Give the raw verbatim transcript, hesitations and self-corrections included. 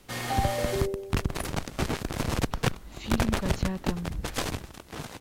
фильм котята